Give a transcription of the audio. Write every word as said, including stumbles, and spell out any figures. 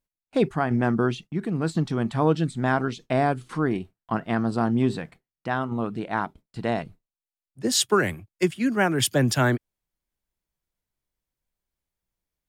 Hey Prime members, you can listen to Intelligence Matters ad-free on Amazon Music. Download the app today. This spring, if you'd rather spend time